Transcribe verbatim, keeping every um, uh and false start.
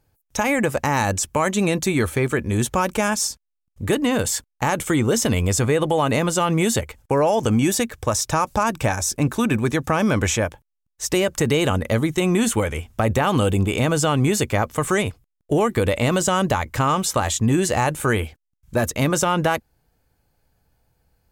Tired of ads barging into your favorite news podcasts? Good news. Ad-free listening is available on Amazon Music for all the music plus top podcasts included with your Prime membership. Stay up to date on everything newsworthy by downloading the Amazon Music app for free or go to amazon.com slash news ad free. That's amazon dot com.